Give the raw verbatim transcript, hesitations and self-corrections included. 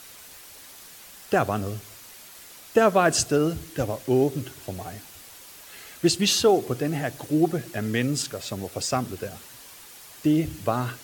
Der var noget. Der var et sted, der var åbent for mig. Hvis vi så på den her gruppe af mennesker, som var forsamlet der, det var